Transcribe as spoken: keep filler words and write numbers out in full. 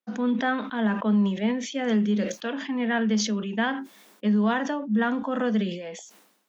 apuntan a la connivencia del director general de Seguridad, Eduardo Blanco Rodríguez.